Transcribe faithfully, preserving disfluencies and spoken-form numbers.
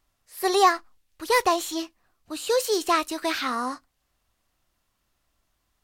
司令，不要担心，我休息一下就会好。